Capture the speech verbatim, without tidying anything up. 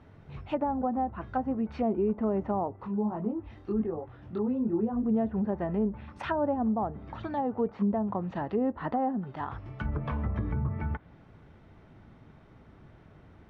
해당 관할 바깥에 위치한 일터에서 근무하는 의료, 노인 요양 분야 종사자는 사흘에 한 번 코로나십구 진단 검사를 받아야 합니다.